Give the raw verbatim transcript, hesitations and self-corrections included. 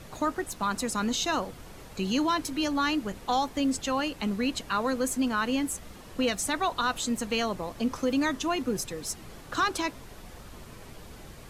corporate sponsors on the show. Do you want to be aligned with all things Joy and reach our listening audience? We have several options available, including our Joy Boosters. Contact